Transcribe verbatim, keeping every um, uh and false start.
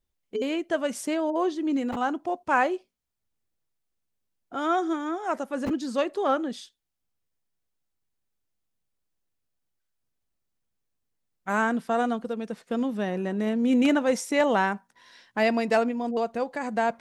Eita, vai ser hoje, menina, lá no Popeye. Aham, ela tá fazendo dezoito anos. Ah, não fala não, que eu também tô ficando velha, né? Menina, vai ser lá. Aí a mãe dela me mandou até o cardápio